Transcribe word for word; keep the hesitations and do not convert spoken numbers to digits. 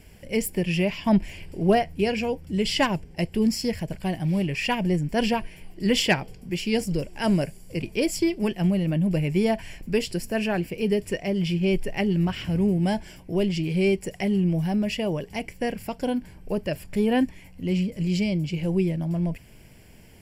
استرجاعهم ويرجعوا للشعب التونسي، خاطر قال أموال الشعب لازم ترجع للشعب باش يصدر أمر رئاسي، والأموال المنهوبة هذه باش تسترجع لفائدة الجهات المحرومة والجهات المهمشة والأكثر فقرا وتفقيرا، لجان جهوية نورمالمون